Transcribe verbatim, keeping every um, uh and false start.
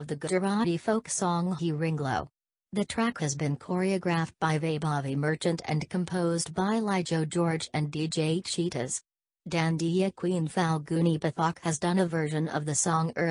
the Gujarati folk song Hi Ringlo. The track has been choreographed by Vaibhavi Merchant and composed by Lijo George and D J Cheetahs. Dandiya queen Falguni Pathak has done a version of the song earlier.